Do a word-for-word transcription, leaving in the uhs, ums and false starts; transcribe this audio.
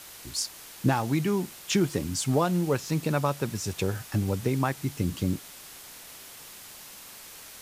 Now, we do two things. One, we're thinking about the visitor and what they might be thinking.